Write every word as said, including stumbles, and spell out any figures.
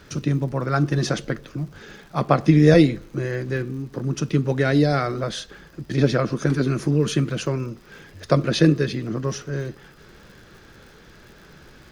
mucho tiempo por delante en ese aspecto, ¿no? A partir de ahí, eh, de, por mucho tiempo que haya, las prisas y las urgencias en el fútbol siempre son están presentes y nosotros... Eh,